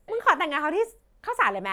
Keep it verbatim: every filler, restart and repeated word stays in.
มึงขอแต่งงานเขาที่ข้าวสารเลยไหม